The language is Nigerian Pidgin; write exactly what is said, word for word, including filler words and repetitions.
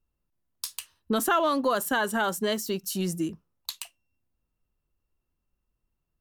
Nosa wan go Osa's house next week Tuesday.